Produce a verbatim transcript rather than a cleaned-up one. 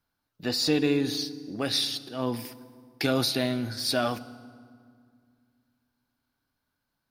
The cities west of Coast and south